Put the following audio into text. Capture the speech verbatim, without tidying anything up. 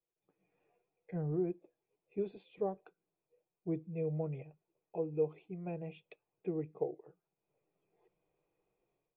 En route, he was struck with pneumonia, although he managed to recover.